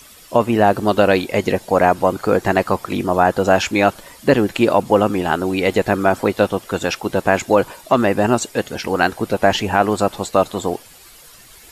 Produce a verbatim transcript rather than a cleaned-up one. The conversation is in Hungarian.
A világ madarai egyre korábban költenek a klímaváltozás miatt, derült ki abból a Milánói Egyetemmel folytatott közös kutatásból, amelyben az Eötvös Loránd kutatási hálózathoz tartozó